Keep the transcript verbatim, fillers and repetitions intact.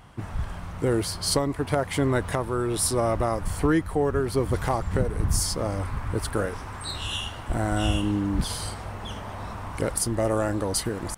There's sun protection that covers uh, about three quarters of the cockpit. It's, uh, it's great. And get some better angles here.